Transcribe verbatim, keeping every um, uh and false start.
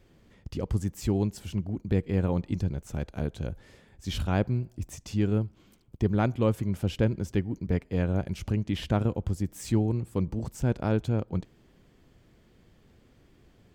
Die Opposition zwischen Gutenberg-Ära und Internetzeitalter. Sie schreiben, ich zitiere, dem landläufigen Verständnis der Gutenberg-Ära entspringt die starre Opposition von Buchzeitalter und